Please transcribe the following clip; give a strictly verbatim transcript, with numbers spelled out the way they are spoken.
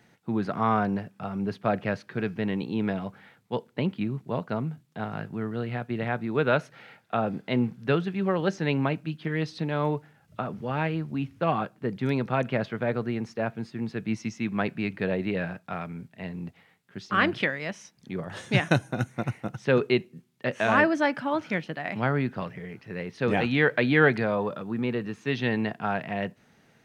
who was on um, this podcast could have been an email. Well, thank you. Welcome. Uh, we're really happy to have you with us. Um, and those of you who are listening might be curious to know uh, why we thought that doing a podcast for faculty and staff and students at B C C might be a good idea. Um, and Christina, I'm curious. You are. Yeah. So it. Uh, why was I called here today? Why were you called here today? So yeah. a year a year ago, uh, we made a decision uh, at